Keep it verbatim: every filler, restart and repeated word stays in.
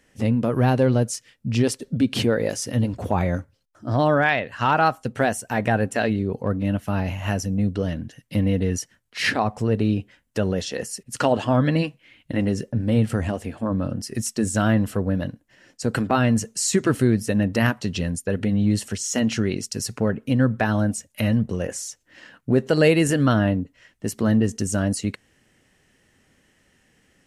thing, but rather let's just be curious and inquire. All right, hot off the press, I got to tell you, Organifi has a new blend, and it is chocolatey delicious. It's called Harmony, and it is made for healthy hormones. It's designed for women. So it combines superfoods and adaptogens that have been used for centuries to support inner balance and bliss. With the ladies in mind, this blend is designed so you can